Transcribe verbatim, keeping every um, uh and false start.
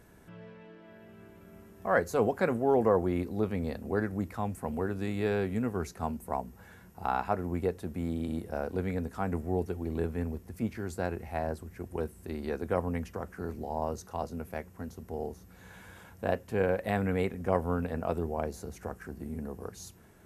All right, so what kind of world are we living in? Where did we come from? Where did the uh, universe come from? Uh, how did we get to be uh, living in the kind of world that we live in with the features that it has, which with the, uh, the governing structures, laws, cause and effect principles that uh, animate, govern, and otherwise uh, structure the universe?